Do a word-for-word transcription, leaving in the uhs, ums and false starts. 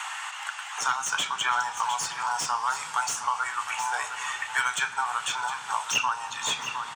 Zaleca się udzielanie pomocy finansowej, państwowej lub innej wielodzietnym rodzinom na utrzymanie dzieci.